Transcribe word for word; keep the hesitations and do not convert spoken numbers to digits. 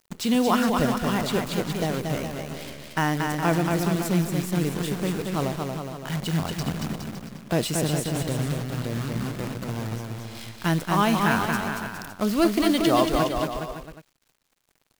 Do you know what happened? happened? I actually went to therapy. And I remember someone saying to me, Sally, what's your favourite colour? And do you know what I did? I actually said, I don't, I don't, I don't, I don't, I don't. And I had, I was working in a job,